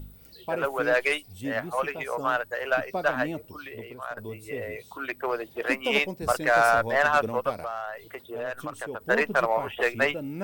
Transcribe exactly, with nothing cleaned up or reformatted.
la wadaagay xoolihii oo maaragtay ilaa intaha kulli ay maaragtay kulli ka wada jiran yihiin marka meelahaas oo dhan baa ka jiraan marka tarintan waa u sheegnay